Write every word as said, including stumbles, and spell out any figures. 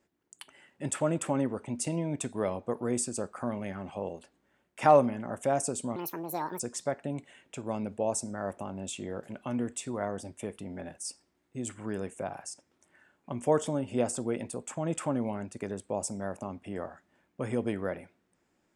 In twenty twenty, we're continuing to grow, but races are currently on hold. Kalaman, our fastest runner from Brazil, is expecting to run the Boston Marathon this year in under two hours and fifty minutes. He's really fast. Unfortunately, he has to wait until twenty twenty-one to get his Boston Marathon P R, but he'll be ready.